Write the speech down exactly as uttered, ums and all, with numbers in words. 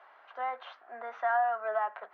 Stretch this out over that